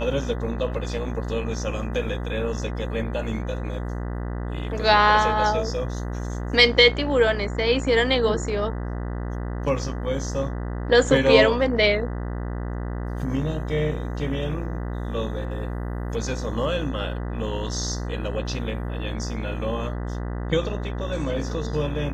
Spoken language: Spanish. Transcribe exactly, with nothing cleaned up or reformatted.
padres de pronto aparecieron por todo el restaurante letreros de que rentan internet. Y pues wow. Eso. Mente de tiburones, ¿eh? Hicieron negocio. Por supuesto. Lo supieron Pero, vender. Mira qué, qué bien lo de, pues eso, ¿no? El ma- los, el aguachile allá en Sinaloa. ¿Qué otro tipo de mariscos suelen